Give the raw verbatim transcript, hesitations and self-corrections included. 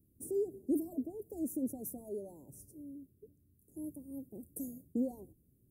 See, you've had a birthday since I saw you last. Mm. I had a birthday. Yeah.